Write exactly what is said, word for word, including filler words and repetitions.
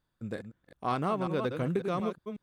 ஆனா அவங்க அதை கண்டுக்காம